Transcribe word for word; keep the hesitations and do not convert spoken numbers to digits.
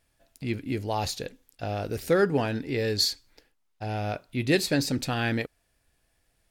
you've, you've lost it. Uh, the third one is uh, you did spend some time